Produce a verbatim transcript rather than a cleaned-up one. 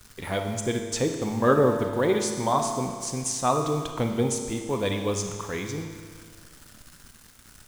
It heavens, did it take the murder of the greatest Muslim since Saladin to convince people that he wasn't crazy?